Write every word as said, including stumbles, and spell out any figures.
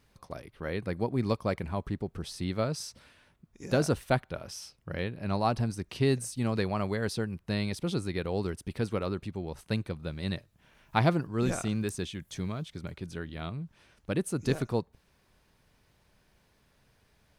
like, right? Like what we look like and how people perceive us yeah. does affect us, right? And a lot of times the kids, you know, they want to wear a certain thing, especially as they get older. It's because what other people will think of them in it. I haven't really yeah. seen this issue too much because my kids are young, but it's a difficult